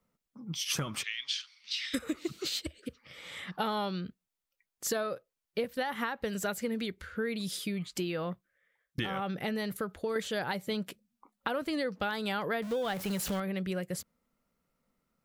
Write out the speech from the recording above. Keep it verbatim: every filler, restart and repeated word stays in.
Chump change. um, so if that happens, that's going to be a pretty huge deal. Yeah. Um, and then for Porsche, I think I don't think they're buying out Red Bull. I think it's more going to be like a